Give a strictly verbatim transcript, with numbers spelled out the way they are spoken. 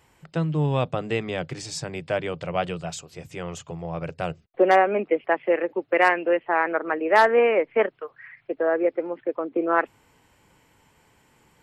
Dando a pandemia, a crise sanitaria, o traballo das asociacións como a Bertal. Afortunadamente estáse recuperando esa normalidade, é certo que todavía temos que continuar